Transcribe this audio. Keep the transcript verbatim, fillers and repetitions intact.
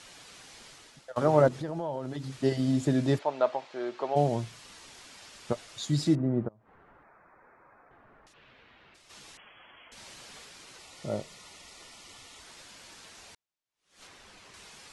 C'est vraiment la pire mort. Le mec, il, fait- il essaie de défendre n'importe comment. euh, genre, suicide limite, hein. Ouais.